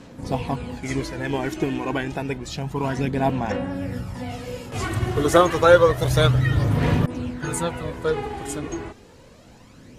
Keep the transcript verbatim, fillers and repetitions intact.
صحة خير وسلامة، وعرفت من المرابع ان انت عندك بلايستيشن فور وعايز اجي العب معاك. كل سنة وانت طيب يا دكتور سامح. كل سنة وانت طيب يا دكتور سامح.